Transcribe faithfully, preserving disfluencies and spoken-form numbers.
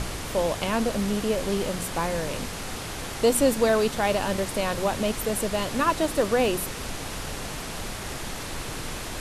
and immediately inspiring. This is where we try to understand what makes this event not just a race,